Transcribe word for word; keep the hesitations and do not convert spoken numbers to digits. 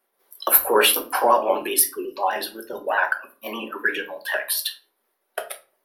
Of course, the problem basically lies with the lack of any original text.